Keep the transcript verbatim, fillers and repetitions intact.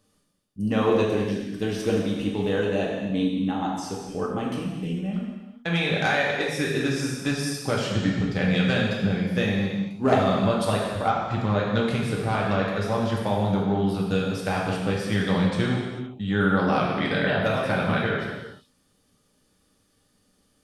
know that there's, there's going to be people there that may not support my kink being there? I mean, I, it's a, this is this question could be put to any event and anything. Right. Uh, much like people are like, no kinks to pride. Like, as long as you're following the rules of the established place that you're going to, you're allowed to be there. Yeah. That's kind of my view.